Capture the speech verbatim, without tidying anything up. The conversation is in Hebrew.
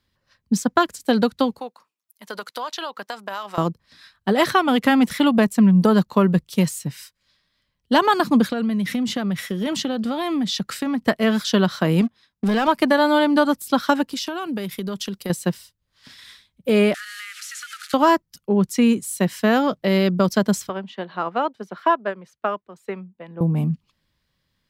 נספר קצת על דוקטור קוק. את הדוקטורט שלו הוא כתב בהרווארד, על איך האמריקאים התחילו בעצם למדוד הכל בכסף. למה אנחנו בכלל מניחים שהמחירים של הדברים משקפים את הערך של החיים, ולמה כדאי לנו למדוד הצלחה וכישלון ביחידות של כסף? על בסיס הדוקטורט הוא הוציא ספר בהוצאת הספרים של הרווארד, וזכה במספר פרסים בינלאומיים.